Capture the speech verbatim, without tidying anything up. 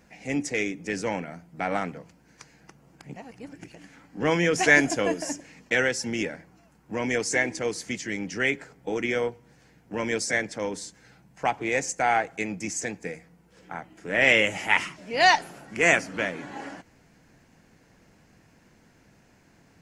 Gente de Zona, Bailando. Romeo Santos, Eres Mia. Romeo Santos featuring Drake, Audio. Romeo Santos, Propuesta Indecente. I play. Yes. Yes, babe.